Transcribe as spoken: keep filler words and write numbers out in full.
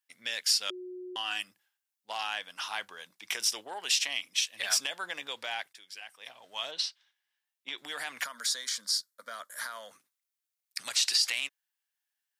mix of online, live, and hybrid, because the world has changed, and yeah. it's never going to go back to exactly how it was. We were having conversations about how much disdain